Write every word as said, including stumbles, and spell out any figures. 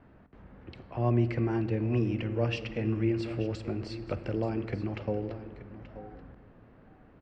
Army Commander Meade rushed in reinforcements, but the line could not hold.